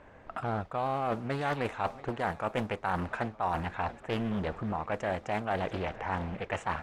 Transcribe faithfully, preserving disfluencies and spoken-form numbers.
อ่าก็ไม่ยากเลยครับทุกอย่างก็เป็นไปตามขั้นตอนนะครับซึ่งเดี๋ยวคุณหมอก็จะแจ้งรายละเอียดทางเอกสาร